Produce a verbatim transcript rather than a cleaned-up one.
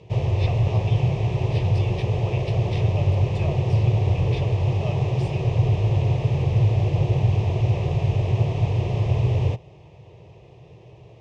上大明是继承为城市的宗教及营生活的中心。